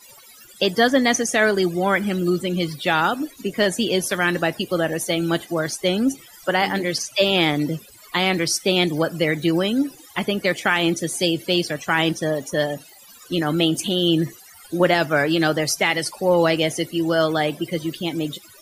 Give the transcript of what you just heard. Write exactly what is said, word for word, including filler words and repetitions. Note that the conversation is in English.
it doesn't necessarily warrant him losing his job because he is surrounded by people that are saying much worse things. But I understand, I understand what they're doing. I think they're trying to save face or trying to, to, you know, maintain whatever, you know, their status quo, I guess, if you will, like, because you can't make